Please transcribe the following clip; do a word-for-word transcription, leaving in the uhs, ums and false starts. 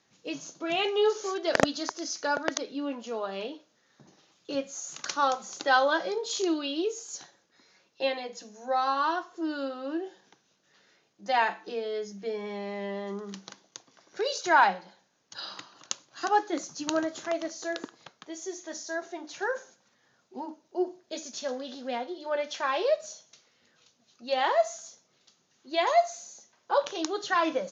It's brand new food that we just discovered that you enjoy. It's called Stella and Chewy's, and it's raw food that is been freeze-dried. How about this? Do you want to try the surf? This is the surf and turf. Ooh, ooh, is the tail wiggy waggy? You want to try it? Yes? Yes? Okay, we'll try this.